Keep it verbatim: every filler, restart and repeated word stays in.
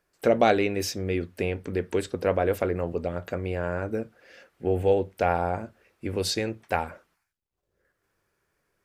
Trabalhei nesse meio tempo. Depois que eu trabalhei, eu falei: não, vou dar uma caminhada, vou voltar e vou sentar.